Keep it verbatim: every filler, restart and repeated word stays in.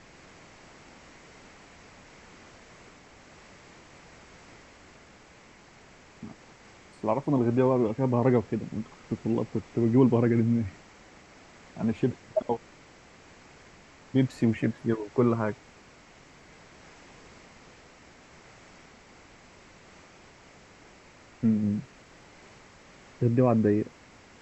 بس اللي اعرفه ان الغردقه بقى بيبقى فيها بهرجه وكده، انتوا كنتوا طلاب كنتوا بتجيبوا البهرجه دي منين؟ يعني شيبسي بقى، بيبسي وشيبسي وكل حاجه. امم. الغردقه على الضيق.